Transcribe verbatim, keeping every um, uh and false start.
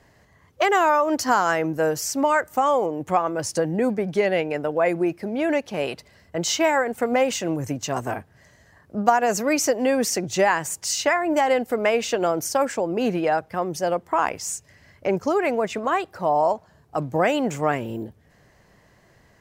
In our own time, the smartphone promised a new beginning in the way we communicate and share information with each other. But as recent news suggests, sharing that information on social media comes at a price, including what you might call a brain drain.